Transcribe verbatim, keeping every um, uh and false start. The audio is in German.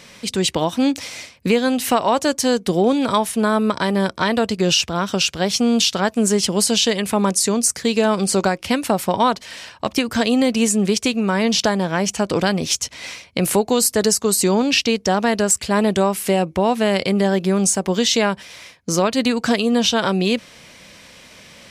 durchbrochen. Während verortete Drohnenaufnahmen eine eindeutige Sprache sprechen, streiten sich russische Informationskrieger und sogar Kämpfer vor Ort, ob die Ukraine diesen wichtigen Meilenstein erreicht hat oder nicht. Im Fokus der Diskussion steht dabei das kleine Dorf Verbowe in der Region Saporischschja. Sollte die ukrainische Armee